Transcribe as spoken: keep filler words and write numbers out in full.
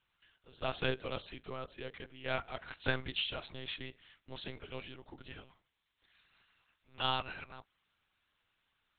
Zase je to raz situácia, kedy ja, ak chcem byť šťastnejší, musím priložiť ruku k dielu. Nádherná